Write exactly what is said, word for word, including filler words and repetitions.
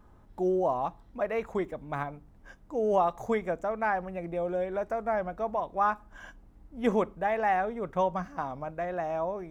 กูเหรอไม่ได้คุยกับมันกูอ่ะคุยกับเจ้านายมันอย่างเดียวเลยแล้วเจ้านายมันก็บอกว่าหยุดได้แล้วหยุดโทรมาหามันได้แล้ว